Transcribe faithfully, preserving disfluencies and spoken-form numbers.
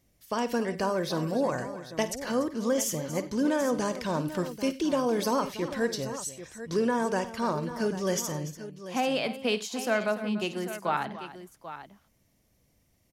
five hundred dollars or more. That's code LISTEN at Blue Nile dot com for fifty dollars off your purchase. Blue Nile dot com, code LISTEN. Hey, it's Paige DeSorbo from Giggly Squad.